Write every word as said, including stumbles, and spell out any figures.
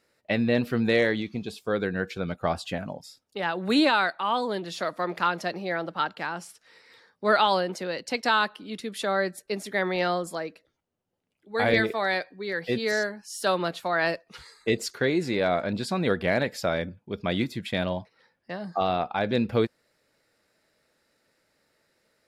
And then from there, you can just further nurture them across channels. Yeah, we are all into short form content here on the podcast. We're all into it. TikTok, YouTube Shorts, Instagram Reels, like we're I, here for it. We are here so much for it. It's crazy. Uh, and just on the organic side with my YouTube channel, yeah, uh, I've been posting